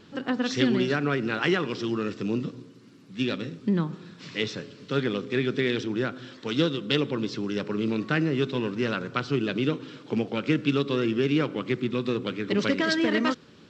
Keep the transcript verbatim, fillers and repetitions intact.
Atracciones. Seguridad no hay nada. ¿Hay algo seguro en este mundo? Dígame. No. Esa es. Entonces, ¿que lo, ¿quiere que yo tenga yo seguridad? Pues yo velo por mi seguridad, por mi montaña, yo todos los días la repaso y la miro como cualquier piloto de Iberia o cualquier piloto de cualquier Pero compañía. Usted cada día repasa...